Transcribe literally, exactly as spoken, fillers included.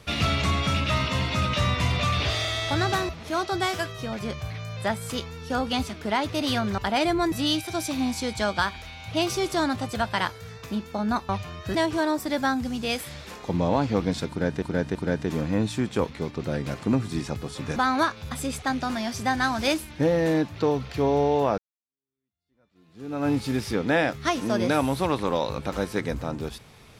この番京都大学教授、雑誌表現者クライテリオンのアラエルモン ジー 聡編集長が編集長の立場から日本の船を評論する番組です。こんばんは、表現者クライテクライテクライテリオン編集長、京都大学の藤井聡です。こんばんは、アシスタントの吉田直です。えーっと今日はじゅうしちがつじゅうしちにちですよね。はい、そうです。だからもうそろそろ高市政権誕生し